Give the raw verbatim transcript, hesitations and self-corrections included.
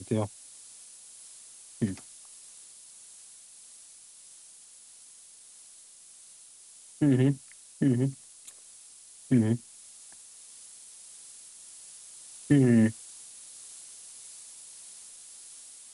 deal. Hmm. Mhm. Mhm. Mhm. Mhm.